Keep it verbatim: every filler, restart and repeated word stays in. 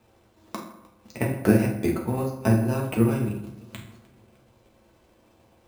And perhaps because I love driving.